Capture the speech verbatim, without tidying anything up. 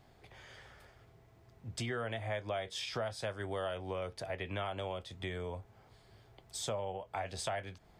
deer in the headlights, stress everywhere I looked. I did not know what to do. So I decided